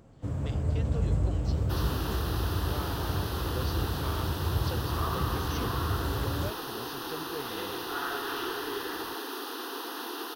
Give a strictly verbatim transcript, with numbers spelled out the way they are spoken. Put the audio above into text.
每天都有供给。那指的是它侦查的一个点，有的可能是针对于